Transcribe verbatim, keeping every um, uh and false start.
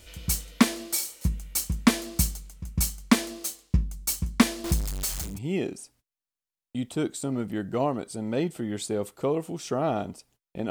His. You took some of your garments and made for yourself colorful shrines and